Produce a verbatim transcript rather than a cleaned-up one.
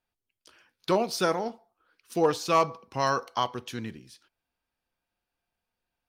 Don't settle for subpar opportunities.